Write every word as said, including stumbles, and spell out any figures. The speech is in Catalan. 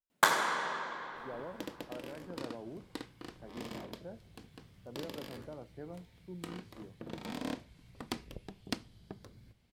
Llavors, el raja de Baud, seguint d'altres, també va presentar la seva submissió.